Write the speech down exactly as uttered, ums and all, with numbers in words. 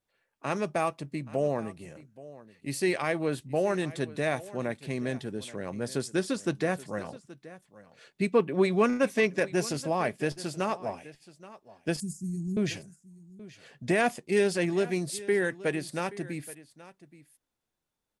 I'm about to be born again. You see, I was born into death when I came into this realm. This is this is the death realm. People, we want to think that this is life. This is not life. This is the illusion. Death is a living spirit, but it's not to be